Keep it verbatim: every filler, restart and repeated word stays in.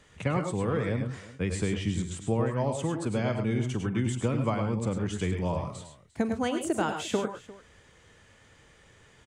counselor, and they say she's exploring all sorts of avenues to reduce gun violence under state laws. Complaints about short